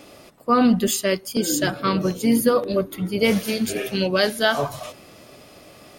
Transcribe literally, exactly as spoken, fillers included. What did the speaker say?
com dushakisha Humble Jizzo ngo tugire byinshi tumubaza.